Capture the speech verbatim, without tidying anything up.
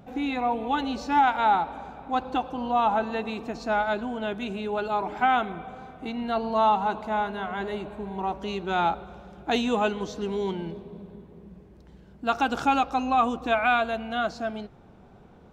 كثيرا ونساء واتقوا الله الذي تساءلون به والأرحام إن الله كان عليكم رقيبا. أيها المسلمون، لقد خلق الله تعالى الناس من